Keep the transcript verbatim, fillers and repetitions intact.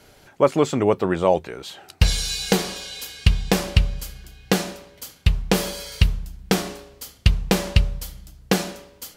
Let's listen to what the result is.